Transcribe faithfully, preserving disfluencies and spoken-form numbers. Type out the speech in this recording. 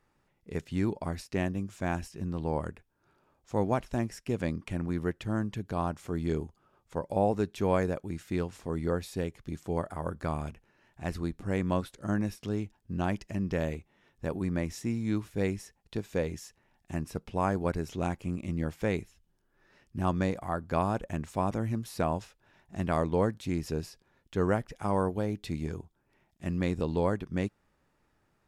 if you are standing fast in the Lord. For what thanksgiving can we return to God for you, for all the joy that we feel for your sake before our God, as we pray most earnestly night and day, that we may see you face to face and supply what is lacking in your faith. Now may our God and Father himself and our Lord Jesus direct our way to you, and may the Lord make